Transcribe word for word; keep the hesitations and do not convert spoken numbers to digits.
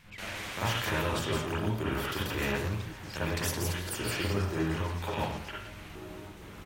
Waschkeller soll nur belüftet werden, damit es nicht zu Schimmelbildung kommt.